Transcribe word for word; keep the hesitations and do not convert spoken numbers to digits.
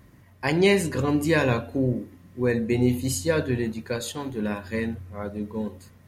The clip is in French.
Agnès grandit à la cour, où elle bénéficia de l'éducation de la reine Radegonde.